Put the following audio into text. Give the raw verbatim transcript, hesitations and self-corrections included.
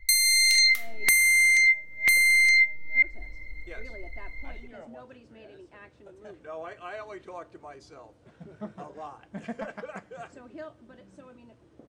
say, protest, yes. really, at that point, because nobody's made any action to move. No, I, I only talk to myself a lot. So he'll, but it, so I mean,